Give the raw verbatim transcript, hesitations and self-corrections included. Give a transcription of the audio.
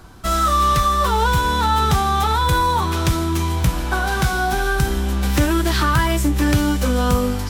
Through the highs and through the lows,